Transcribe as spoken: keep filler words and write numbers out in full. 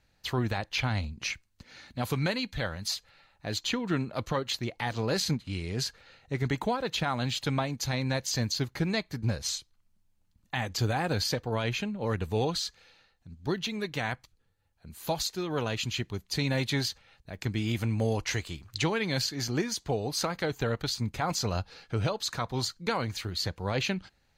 through that change. Now, for many parents, as children approach the adolescent years, it can be quite a challenge to maintain that sense of connectedness. Add to that a separation or a divorce, and bridging the gap and foster the relationship with teenagers, that can be even more tricky. Joining us is Liz Paul, psychotherapist and counsellor who helps couples going through separation.